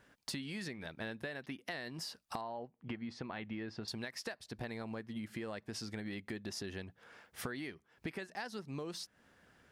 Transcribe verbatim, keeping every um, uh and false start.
to using them. And then at the end, I'll give you some ideas of some next steps, depending on whether you feel like this is going to be a good decision for you. Because as with most